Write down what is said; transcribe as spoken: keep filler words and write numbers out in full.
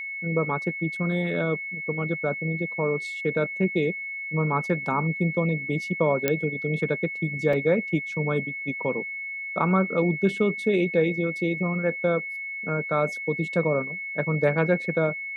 বা মাছের পিছনে আহ, তোমার যে প্রাথমিক যে খরচ সেটার থেকে তোমার মাছের দাম কিন্তু অনেক বেশি পাওয়া যায় যদি তুমি সেটাকে ঠিক জায়গায় ঠিক সময়ে বিক্রি করো। তো আমার আহ, উদ্দেশ্য হচ্ছে এইটাই যে হচ্ছে এই ধরনের একটা আহ, কাজ প্রতিষ্ঠা করানো। এখন দেখা যাক সেটা